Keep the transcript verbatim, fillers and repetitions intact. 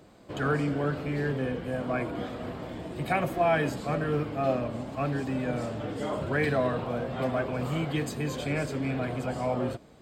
dirty work here that, that like he kind of flies under um, under the uh, radar, but but like when he gets his chance, I mean, like he's like always